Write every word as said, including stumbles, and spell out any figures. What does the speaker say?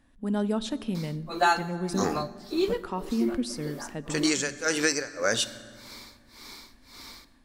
When Alyosha came in, dinner was over, but coffee and preserves had been... Czyli, że coś wygrałaś.